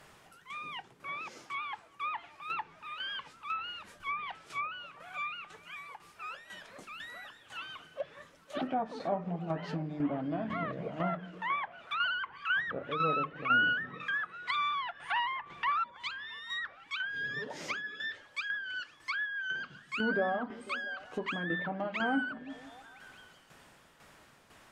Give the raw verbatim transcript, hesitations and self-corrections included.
Du darfst auch noch mal zunehmen, ne? Ja. So, immer der Kleine. Du da, guck mal in die Kamera.